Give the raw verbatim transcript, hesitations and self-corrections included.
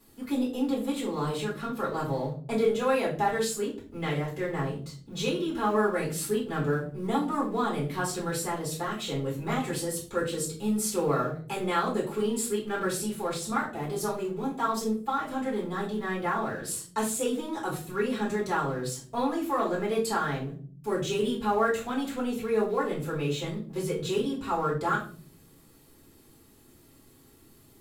You can individualize your comfort level and enjoy a better sleep night after night. J D Power ranks Sleep Number number one in customer satisfaction with mattresses purchased in-store. And now the Queen Sleep Number C four Smart Bed is only one thousand five hundred ninety-nine dollars, a saving of three hundred dollars, only for a limited time. For J D Power twenty twenty-three award information, visit j d power dot com.